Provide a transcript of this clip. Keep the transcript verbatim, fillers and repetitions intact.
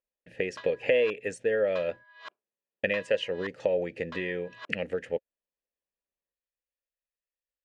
Facebook, hey, is there a an ancestral recall we can do on virtual